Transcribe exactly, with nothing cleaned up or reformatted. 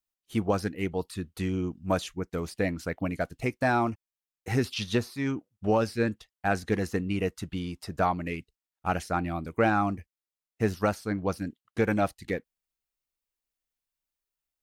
he wasn't able to do much with those things. Like when he got the takedown, his jiu-jitsu wasn't as good as it needed to be to dominate Adesanya on the ground. His wrestling wasn't good enough to get